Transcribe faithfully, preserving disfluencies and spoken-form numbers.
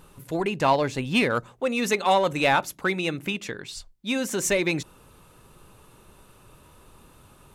forty dollars a year when using all of the app's premium features. Use the savings